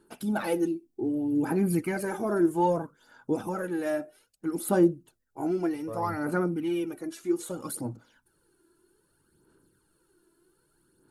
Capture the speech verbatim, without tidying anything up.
تحكيم عادل وحاجات زي كده، زي حوار الفار وحوار ال- الاوفسايد عموما، لان طبعا اه. على زمن بيليه ما كانش فيه اوفسايد اصلا.